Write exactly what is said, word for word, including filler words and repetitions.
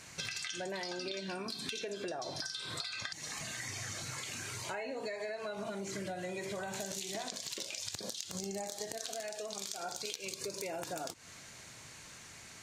बनाएंगे हम chicken pulao. Oil हो गया गरम, अब हम इसमें डालेंगे थोड़ा सा जीरा। जीरा चटक रहा है तो हम साथ ही एक प्याज डाल